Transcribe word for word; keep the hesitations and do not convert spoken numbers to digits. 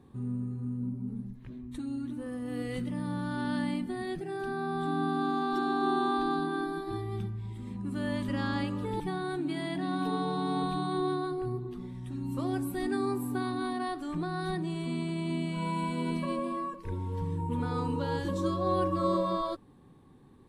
Tu vedrai, vedrai, vedrai che cambierà. Forse non sarà domani, ma un bel giorno.